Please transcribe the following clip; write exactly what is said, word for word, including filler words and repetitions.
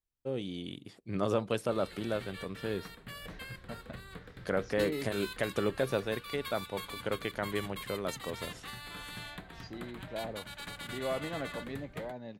y no se han puesto las pilas, entonces creo que, sí. que, el, que el Toluca se acerque tampoco creo que cambie mucho las cosas. Sí, claro. Digo, a mí no me conviene que gane el